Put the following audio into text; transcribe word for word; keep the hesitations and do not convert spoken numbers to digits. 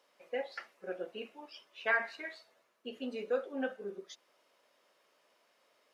projectes, prototipus, xarxes i fins i tot una producció.